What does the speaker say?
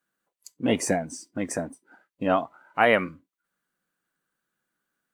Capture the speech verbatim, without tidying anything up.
Makes sense. Makes sense. You know, I am